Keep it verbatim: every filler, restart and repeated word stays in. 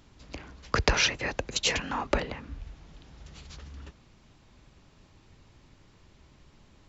кто живет в чернобыле